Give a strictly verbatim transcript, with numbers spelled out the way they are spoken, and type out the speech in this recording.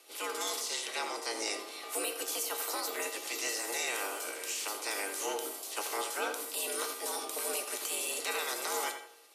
Tout le monde, c'est Julien Montagnier. Vous m'écoutiez sur France Bleu. Depuis des années, euh, je chantais avec vous sur France Bleu. Et maintenant, vous m'écoutez... Et bien maintenant, on va...